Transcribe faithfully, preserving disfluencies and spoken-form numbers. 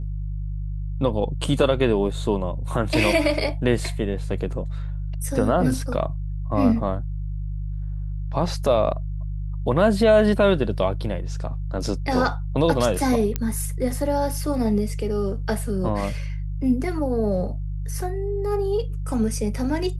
なんか聞いただけで美味しそうな感じのレシピでしたけど。でもそう、何なんか、ですか？うん。はいはい。パスタ、同じ味食べてると飽きないですか？あ、ずっと。あ、そんなこ飽きちゃとないですか？います。いや、それはそうなんですけど、あ、そう。はい。うん、でも、そんなにかもしれない。たまに